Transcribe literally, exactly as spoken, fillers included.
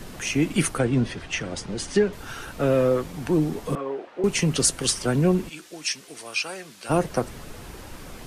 И в Коринфе, в частности, был очень распространен и очень уважаем дар так